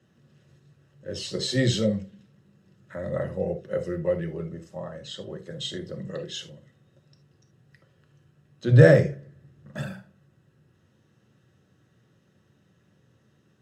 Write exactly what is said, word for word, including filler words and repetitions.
It's the season, and I hope everybody will be fine so we can see them very soon. Today,